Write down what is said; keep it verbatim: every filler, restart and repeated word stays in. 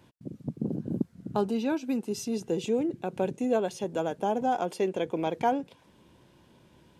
El dijous vint-i-sis de juny, a partir de les set de la tarda, el Centre Comarcal